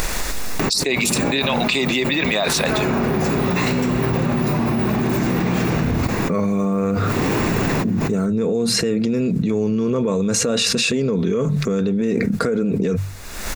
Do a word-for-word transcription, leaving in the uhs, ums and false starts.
sevgisizliğine okey diyebilir mi yani sence? Aa, yani o sevginin yoğunluğuna bağlı. Mesela işte şeyin oluyor. Böyle bir karın ya